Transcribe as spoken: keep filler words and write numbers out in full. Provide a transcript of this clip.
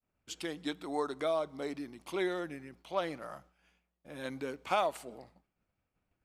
Just can't get the Word of God made any clearer and any plainer and uh, powerful